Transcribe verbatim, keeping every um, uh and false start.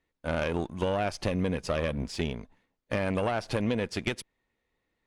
Uh, the last ten minutes I hadn't seen. And the last ten minutes, it gets